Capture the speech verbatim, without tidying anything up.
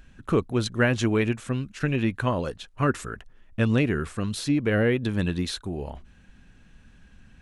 Cook was graduated from Trinity College, Hartford, and later from Seabury Divinity School.